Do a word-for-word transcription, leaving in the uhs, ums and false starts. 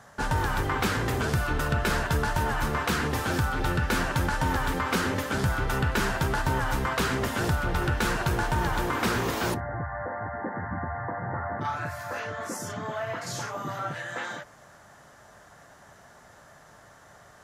So extraordinary.